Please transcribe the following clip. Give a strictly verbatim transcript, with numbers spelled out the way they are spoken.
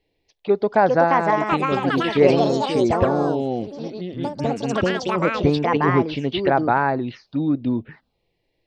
Que eu tô casado, tenho uma vida diferente, então não, não, não, não tenho, tenho, tenho rotina de trabalho, estudo.